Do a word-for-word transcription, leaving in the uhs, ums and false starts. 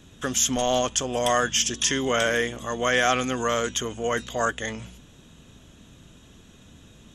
from small to large to two-way or way out on the road to avoid parking.